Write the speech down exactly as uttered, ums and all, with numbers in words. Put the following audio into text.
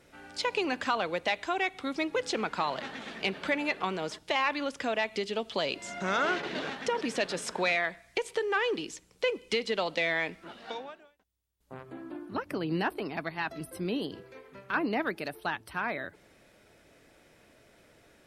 Checking the color with that Kodak Proving whatchamacallit, and printing it on those fabulous Kodak digital plates. Huh? Don't be such a square. It's the nineties. Think digital, Darren. Luckily, nothing ever happens to me. I never get a flat tire.